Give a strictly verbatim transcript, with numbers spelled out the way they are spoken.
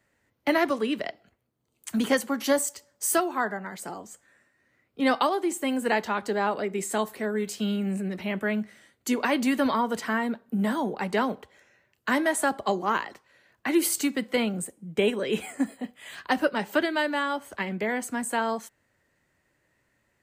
And I believe it because we're just so hard on ourselves. You know, all of these things that I talked about, like these self-care routines and the pampering, do I do them all the time? No, I don't. I mess up a lot. I do stupid things daily. I put my foot in my mouth. I embarrass myself.